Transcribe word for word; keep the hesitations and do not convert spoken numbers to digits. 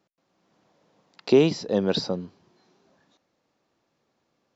кейс эмерсон